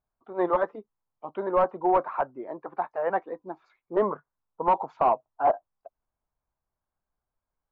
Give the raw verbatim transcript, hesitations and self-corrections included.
حطوني دلوقتي حطوني دلوقتي جوه تحدي، انت فتحت عينك لقيت نفسك نمر في موقف صعب.